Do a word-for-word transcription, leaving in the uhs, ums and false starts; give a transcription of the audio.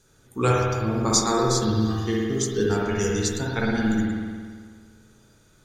Están basados en ejemplos de la periodista Carmen Rico.